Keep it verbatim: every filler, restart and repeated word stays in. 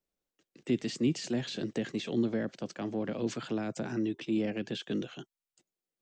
Dit is niet slechts een technisch onderwerp dat kan worden overgelaten aan nucleaire deskundigen.